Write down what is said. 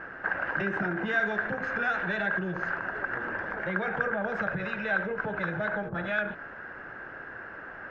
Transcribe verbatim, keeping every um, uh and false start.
de Santiago Tuxtla, Veracruz. De igual forma vamos a pedirle al grupo que les va a acompañar